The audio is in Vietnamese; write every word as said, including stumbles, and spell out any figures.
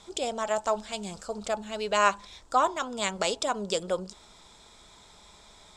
Tre Marathon hai nghìn không trăm hai mươi ba có năm nghìn bảy trăm vận động